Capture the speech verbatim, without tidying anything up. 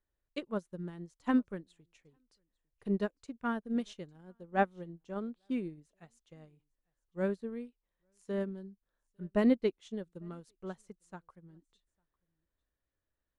It was the men's temperance retreat, conducted by the missioner, the Reverend John Hughes, S J Rosary, sermon, and benediction of the Most Blessed Sacrament.